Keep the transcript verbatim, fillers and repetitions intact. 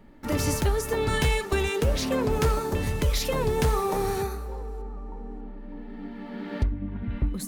Да все звезды мои были лишь ему, лишь ему.